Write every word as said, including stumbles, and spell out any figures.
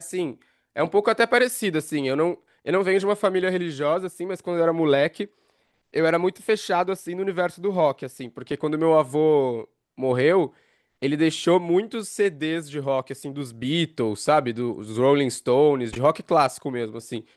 assim, é um pouco até parecido, assim. Eu não, eu não venho de uma família religiosa, assim, mas quando eu era moleque, eu era muito fechado, assim, no universo do rock, assim, porque quando meu avô morreu, ele deixou muitos C Ds de rock, assim, dos Beatles, sabe? Do- Dos Rolling Stones, de rock clássico mesmo, assim.